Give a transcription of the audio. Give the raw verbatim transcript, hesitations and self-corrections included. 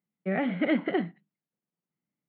أيوه.